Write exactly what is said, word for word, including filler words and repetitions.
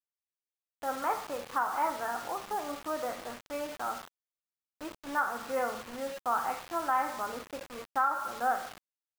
The message, however, also included the phrase of "This is not a drill" used for actual live ballistic missiles alerts.